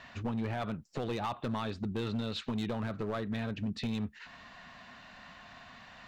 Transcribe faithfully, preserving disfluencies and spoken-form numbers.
when you haven't fully optimized the business, when you don't have the right management team.